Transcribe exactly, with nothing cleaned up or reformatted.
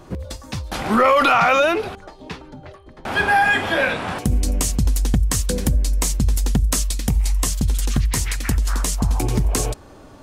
Rhode Island? Connecticut!